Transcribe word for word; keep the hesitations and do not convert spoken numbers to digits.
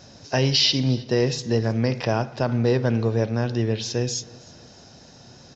Haiximites de la Meca també van governar diverses.